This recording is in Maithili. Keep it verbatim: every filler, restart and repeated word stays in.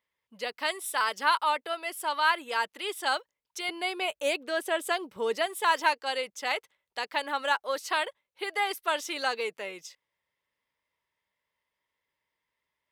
जखन साझा ऑटोमे सवार यात्रीसभ चेन्नईमे एक दोसर सङ्ग भोजन साझा करैत छथि तखन हमरा ओ क्षण हृदयस्पर्शी लगैत अछि।